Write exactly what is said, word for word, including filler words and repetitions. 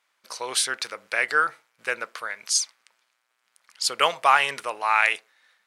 closer to the beggar than the prince. So don't buy into the lie